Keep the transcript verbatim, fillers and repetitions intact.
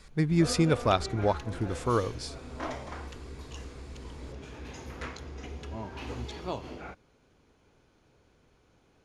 Maybe you've seen a Flaskin walking through the furrows. 어, 너무 차가워.